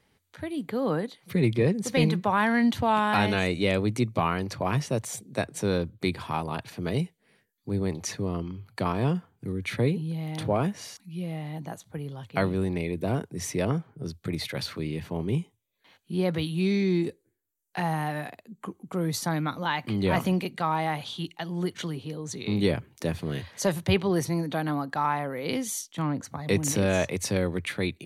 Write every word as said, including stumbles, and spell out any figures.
Pretty good. Pretty good. It's been, been to Byron twice. I know, yeah, we did Byron twice. That's that's a big highlight for me. We went to um, Gaia, the retreat, yeah. twice. Yeah, that's pretty lucky. I really needed that this year. It was a pretty stressful year for me. Yeah, but you uh, g- grew so much. Like, yeah. I think at Gaia he literally heals you. Yeah, definitely. So for people listening that don't know what Gaia is, do you want to explain it's what it a, is? It's a retreat